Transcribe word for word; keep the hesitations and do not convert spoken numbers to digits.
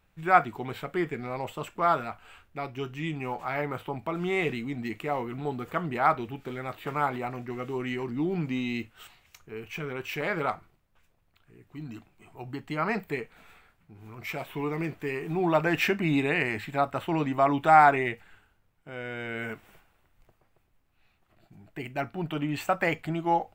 come sapete, nella nostra squadra, da Jorginho a Emerson Palmieri, quindi è chiaro che il mondo è cambiato, tutte le nazionali hanno giocatori oriundi, eccetera eccetera, e quindi obiettivamente non c'è assolutamente nulla da eccepire, si tratta solo di valutare eh, dal punto di vista tecnico